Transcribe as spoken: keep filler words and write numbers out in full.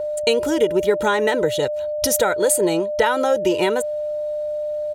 Included with your Prime membership. To start listening, download the Amazon...